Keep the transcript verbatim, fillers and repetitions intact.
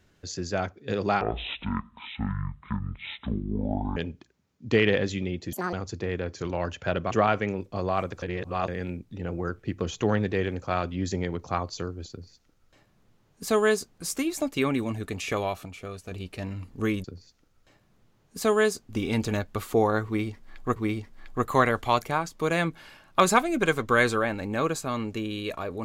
This is exactly it allows so you can store and data as you need to, amounts of data to large petabytes, driving a lot of the data in, you know, where people are storing the data in the cloud, using it with cloud services. So, Riz, Steve's not the only one who can show off and shows that he can read. So, Riz, the internet before we we record our podcast, but um, I was having a bit of a browse around. I noticed on the I